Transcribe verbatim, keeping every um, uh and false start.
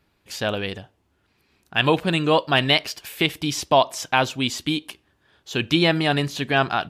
Accelerator. I'm opening up my next fifty spots as we speak. So D M me on Instagram at